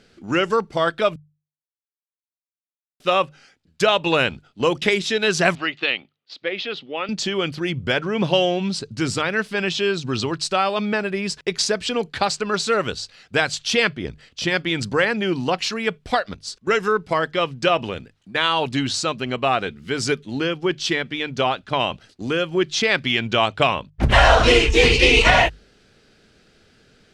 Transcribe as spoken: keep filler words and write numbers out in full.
River Park of, of Dublin. Location is everything. Spacious one, two, and three bedroom homes, designer finishes, resort-style amenities, exceptional customer service. That's Champion. Champion's brand new luxury apartments. River Park of Dublin. Now do something about it. Visit live with champion dot com. live with champion dot com. L E D E N